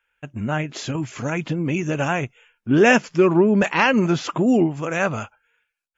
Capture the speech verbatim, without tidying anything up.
That night so frightened me that I left the room and the school forever.